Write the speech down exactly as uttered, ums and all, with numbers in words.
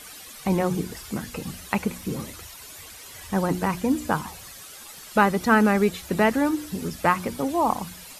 I know he was smirking. I could feel it. I went back inside. By the time I reached the bedroom, he was back at the wall.